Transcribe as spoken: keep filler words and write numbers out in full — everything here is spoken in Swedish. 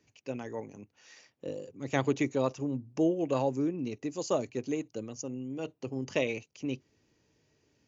den här gången. Man kanske tycker att hon borde ha vunnit i försöket lite, men sen mötte hon tre knick